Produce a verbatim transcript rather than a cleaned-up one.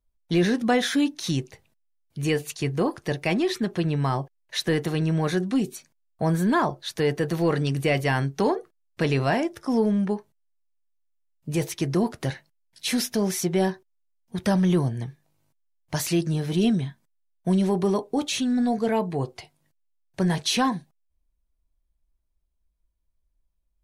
лежит большой кит. Детский доктор, конечно, понимал, что этого не может быть. Он знал, что это дворник дядя Антон поливает клумбу. Детский доктор чувствовал себя утомленным. Последнее время у него было очень много работы. По ночам